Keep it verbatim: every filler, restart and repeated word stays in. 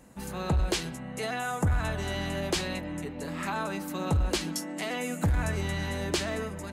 For you, yeah, I'm riding, babe. Hit the highway for you, and you crying, baby.